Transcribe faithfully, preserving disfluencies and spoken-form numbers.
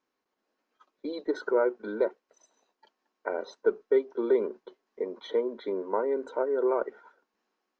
He described Letts as "the big link in changing my entire life".